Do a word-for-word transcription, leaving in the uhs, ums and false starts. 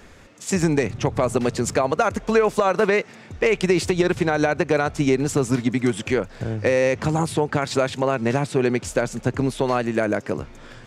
Sizin de çok fazla maçınız kalmadı. Artık playoff'larda ve belki de işte yarı finallerde garanti yeriniz hazır gibi gözüküyor. Evet. Ee, kalan son karşılaşmalar, neler söylemek istersin takımın son haliyle alakalı?